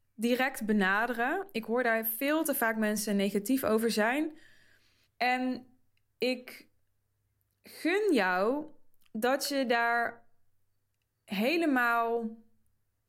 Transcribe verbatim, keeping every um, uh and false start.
direct benaderen. Ik hoor daar veel te vaak mensen negatief over zijn. En ik gun jou dat je daar helemaal